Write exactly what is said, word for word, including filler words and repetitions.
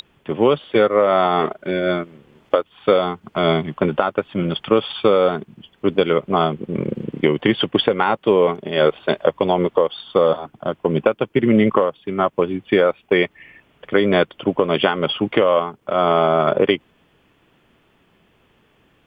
aktyvus ir pats kandidatas į ministrus dideliu, na, jau trys su pusė metų ekonomikos komiteto pirmininko Seime pozicijas, tai tikrai neatitrūko nuo žemės ūkio reik